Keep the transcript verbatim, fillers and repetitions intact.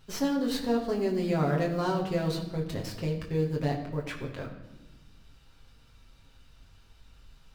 The sound of scuffling in the yard and loud yells of protest came through the back porch window.